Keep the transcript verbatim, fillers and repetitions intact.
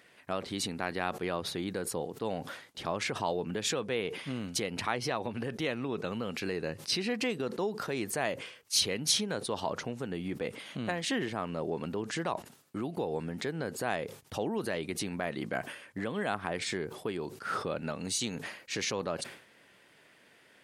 然后提醒大家不要随意的走动，调试好我们的设备，嗯，检查一下我们的电路等等之类的。其实这个都可以在前期呢做好充分的预备。但事实上呢，我们都知道，如果我们真的在投入在一个敬拜里边，仍然还是会有可能性是受到